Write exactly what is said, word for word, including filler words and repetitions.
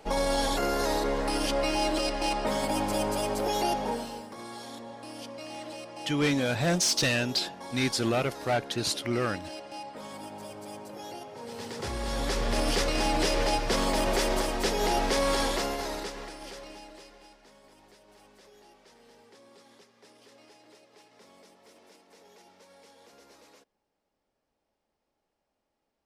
Doing a handstand needs a lot of practice to learn.